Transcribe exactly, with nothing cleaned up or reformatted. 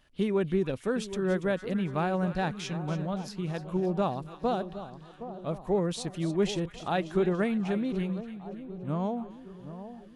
He would be the first to regret any violent action when once he had cooled off, but, of course, if you wish it, I could arrange a meeting. No?